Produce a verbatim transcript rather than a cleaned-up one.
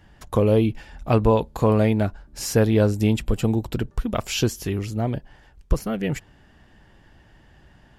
kolei albo kolejna seria zdjęć pociągu, który chyba wszyscy już znamy. Postanowiłem się